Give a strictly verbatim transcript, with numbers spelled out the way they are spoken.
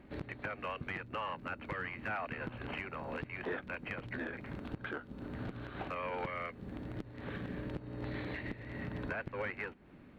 depend on Vietnam. That's where he's out is, as you know. You yeah. said that yesterday. Yeah. Sure. So, uh, that's the way his